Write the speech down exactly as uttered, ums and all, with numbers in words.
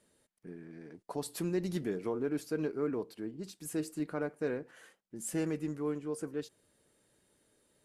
e, kostümleri gibi rolleri üstlerine öyle oturuyor. Hiçbir seçtiği karaktere e, sevmediğim bir oyuncu olsa bile